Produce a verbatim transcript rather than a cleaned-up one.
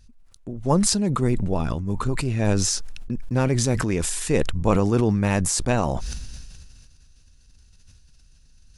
Once in a great while, Mukoki has n not exactly a fit, but a little mad spell.